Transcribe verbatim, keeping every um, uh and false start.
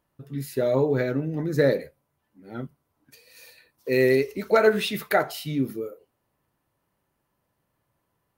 policial era uma miséria, né? É, e qual era a justificativa?